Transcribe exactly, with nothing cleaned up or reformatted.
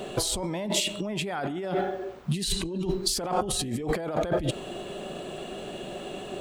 somente uma engenharia de estudo será possível. Eu quero até pedir